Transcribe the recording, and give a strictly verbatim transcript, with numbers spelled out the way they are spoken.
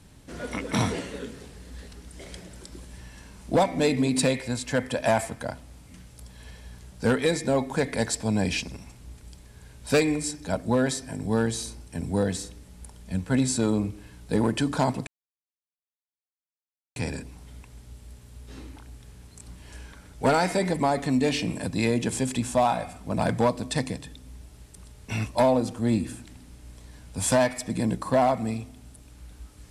What made me take this trip to Africa? There is no quick explanation. Things got worse and worse and worse, and pretty soon they were too complicated. When I think of my condition at the age of fifty-five, when I bought the ticket, all is grief. The facts begin to crowd me